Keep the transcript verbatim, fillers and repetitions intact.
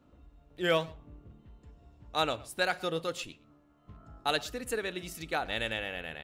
Jo. Ano, Sterak to dotočí. Ale čtyřicet devět lidí si říká, ne, ne, ne, ne, ne, ne.